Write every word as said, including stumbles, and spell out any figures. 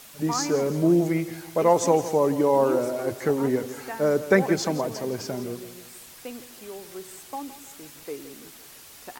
this uh, movie, but also for your uh, career. Uh, thank you so much, Alessandro. Think your response has been to